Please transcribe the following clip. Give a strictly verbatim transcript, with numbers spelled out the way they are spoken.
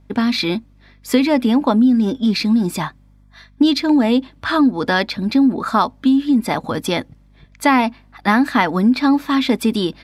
八时，随着点火命令一声令下，昵称为胖五的长征五号 B 运载火箭在南海文昌发射基地